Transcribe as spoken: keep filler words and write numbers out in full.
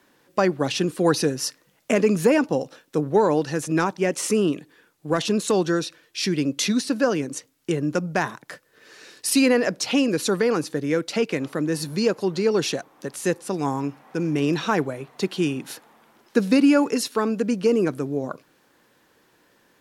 by Russian forces. An example the world has not yet seen: Russian soldiers shooting two civilians in the back. C N N obtained the surveillance video taken from this vehicle dealership that sits along the main highway to Kyiv. The video is from the beginning of the war.